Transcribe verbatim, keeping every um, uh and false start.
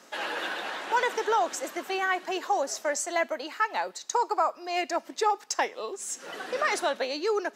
One of the blokes is the V I P host for a celebrity hangout. Talk about made-up job titles. You might as well be a unicorn.